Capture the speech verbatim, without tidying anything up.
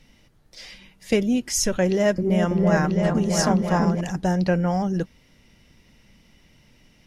Félix se relève néanmoins puis s'en va en abandonnant le